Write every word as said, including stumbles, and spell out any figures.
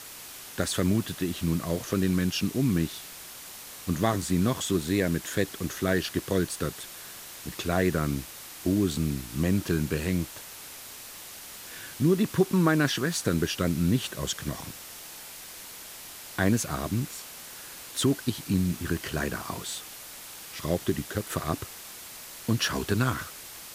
Das vermutete ich nun auch von den Menschen um mich. Und waren sie noch so sehr mit Fett und Fleisch gepolstert, mit Kleidern, Hosen, Mänteln behängt. Nur die Puppen meiner Schwestern bestanden nicht aus Knochen. Eines Abends zog ich ihnen ihre Kleider aus, schraubte die Köpfe ab und schaute nach.